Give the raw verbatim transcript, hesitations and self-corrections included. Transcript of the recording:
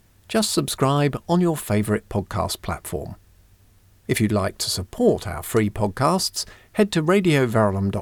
Just subscribe on your favourite podcast platform. If you'd like to support our free podcasts, head to radio verulam dot